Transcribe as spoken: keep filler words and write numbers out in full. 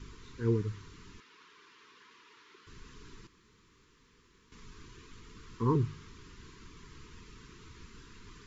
هو ده اه